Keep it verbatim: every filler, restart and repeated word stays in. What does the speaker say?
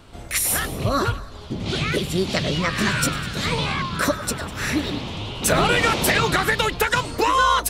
くそ気づいたらいなくなっちゃった。こっちが不利。誰が手を貸せと言ったか。バー